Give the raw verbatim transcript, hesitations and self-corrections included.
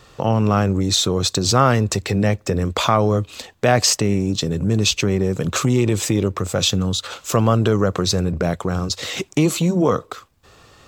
online resource designed to connect and empower backstage and administrative and creative theater professionals from underrepresented backgrounds. If you work